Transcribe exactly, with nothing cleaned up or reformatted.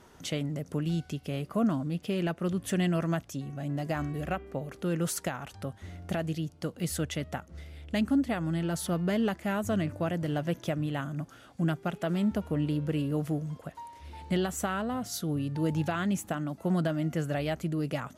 vicende politiche e economiche e la produzione normativa, indagando il rapporto e lo scarto tra diritto e società. La incontriamo nella sua bella casa nel cuore della vecchia Milano, un appartamento con libri ovunque. Nella sala, sui due divani, stanno comodamente sdraiati due gatti.